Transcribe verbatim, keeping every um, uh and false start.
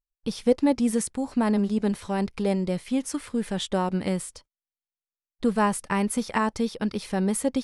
Ich widme dieses Buch meinem lieben Freund Glyn, der viel zu früh verstorben ist. Du warst einzigartig und ich vermisse dich